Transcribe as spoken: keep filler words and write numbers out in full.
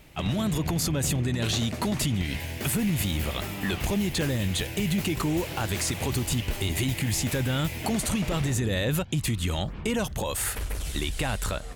À moindre consommation d'énergie continue. Venez vivre le premier challenge EducEco avec ses prototypes et véhicules citadins construits par des élèves, étudiants et leurs profs. Les quatre